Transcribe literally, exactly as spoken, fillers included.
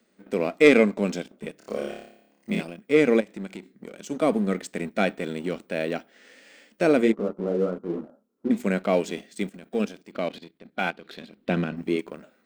Tervetuloa Eeron konserttietkoille. Minä olen Eero Lehtimäki, Joensuun kaupunginorkesterin taiteellinen johtaja, ja tällä viikolla tulee Joensuun sinfoniakausi, sinfoniakonserttikausi sitten päätöksensä tämän viikon